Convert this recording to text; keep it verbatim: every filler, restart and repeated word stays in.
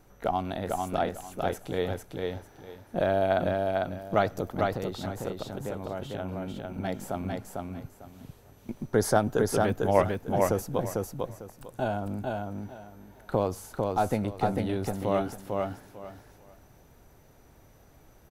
gone is like basically write documentation, set up a demo version, make some, make some, present it a bit more accessible. accessible. Um, um, Because I think it can be used for